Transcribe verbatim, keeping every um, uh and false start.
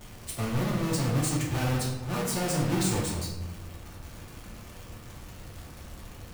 Anomalies in usage patterns, part size, and resources.